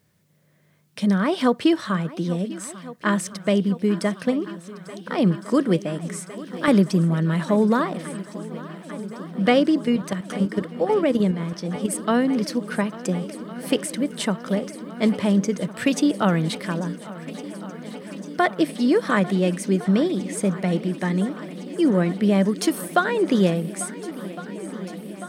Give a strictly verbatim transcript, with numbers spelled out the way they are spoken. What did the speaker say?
"Can I help you hide the eggs?" asked Baby Boo Duckling. "I am good with eggs. I lived in one my whole life." Baby Boo Duckling could already imagine his own little cracked egg fixed with chocolate and painted a pretty orange colour. "But if you hide the eggs with me," said Baby Bunny, "you won't be able to find the eggs."